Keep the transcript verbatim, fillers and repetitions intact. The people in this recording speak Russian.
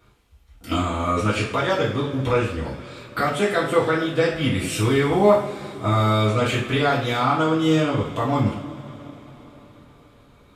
значит, порядок был упразднен. В конце концов, они добились своего, значит, при Анне Иоанновне, по-моему,